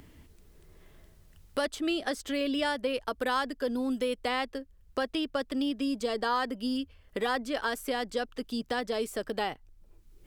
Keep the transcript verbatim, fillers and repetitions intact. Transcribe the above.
पच्छमी आस्ट्रेलिया दे अपराध कनून दे तैह्‌त पति पत्नी दी जैदाद गी राज्य आसेआ जब्त कीता जाई सकदा ऐ।